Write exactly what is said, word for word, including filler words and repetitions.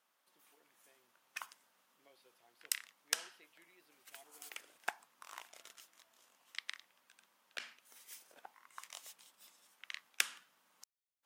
important thing most of the time. So we always say Judaism is not a religion.